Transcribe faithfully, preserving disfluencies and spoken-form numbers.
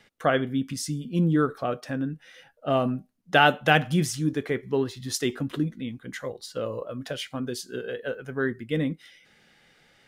private V P C in your cloud tenant, um, that that gives you the capability to stay completely in control. So um, we touched upon this uh, at the very beginning.